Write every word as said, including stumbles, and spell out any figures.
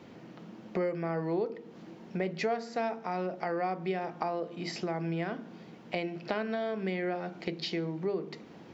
Burma Road, Madrasah Al Arabiah Al Islamiah, and Tanah Merah Kechil Road.